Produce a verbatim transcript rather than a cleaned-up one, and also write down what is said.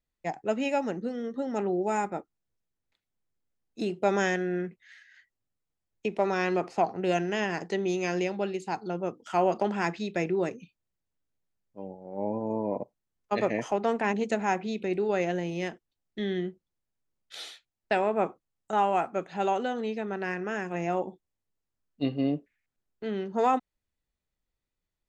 อะแล้วพี่ก็เหมือนเพิ่งเพิ่งมารู้ว่าแบบอีกประมาณอีกประมาณแบบสองเดือนหน้าจะมีงานเลี้ยงบริษัทแล้วแบบเขาอะต้องพาพี่ไปด้วยอ๋อเขาแบบนะฮะเขาต้องการที่จะพาพี่ไปด้วยอะไรเงี้ยอืมแต่ว่าแบบเราอะแบบทะเลาะเรื่องนี้กันมานานมากแล้วอือฮึอืมเพราะว่า